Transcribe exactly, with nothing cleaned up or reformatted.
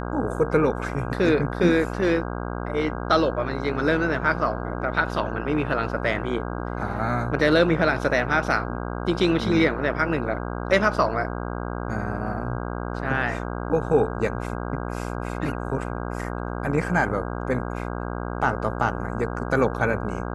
โอ้โหโคตรตลกเลย คือคือคือไอ้ตลกอะมันจริงๆมันเริ่มตั้งแต่ภาคสองแต่ภาคสองมันไม่มีพลังสแตนพี่อ่มันาจะเริ่มมีพลังสแตนภาคสามจริงๆมันชิงเหลี่ยมตั้งแต่ภาคหนึ่งแล้วเอ้ยภาคสองแล้วอ่าใช่โอ้โหอย่างโคตรอันนี้ขนาดแบบเป็นปากต่อปากนะยังตลกขนาดนี้